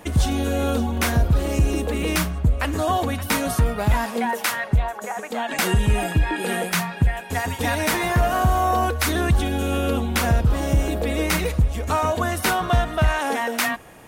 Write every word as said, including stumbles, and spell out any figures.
With you, my baby, I know it feels so right. Yeah, yeah. Give it all to you, my baby. You're always on my mind.